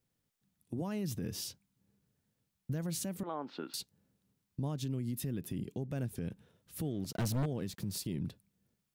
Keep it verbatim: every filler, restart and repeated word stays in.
Why is this? There are several answers. Marginal utility or benefit falls as more is consumed.